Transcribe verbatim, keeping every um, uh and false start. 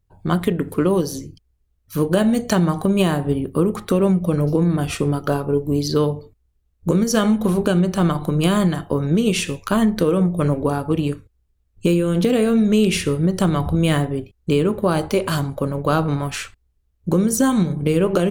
marked close vuga mita makumi abiri orikutora omukono gw'omu mashoma ga buri gwizooba. Gumizamu kuvuga mita makumi ana omu maisho kandi tora omukono gwa buryo. Yeyongereyo omu maisho mita makumi abiri, rero kwate aha mukono gwa bumosho. Gumizamu rero